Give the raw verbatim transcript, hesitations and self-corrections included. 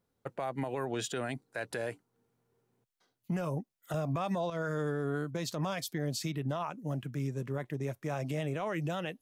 what Bob Mueller was doing that day? No. Uh, Bob Mueller, based on my experience, he did not want to be the director of the F B I again. He'd already done it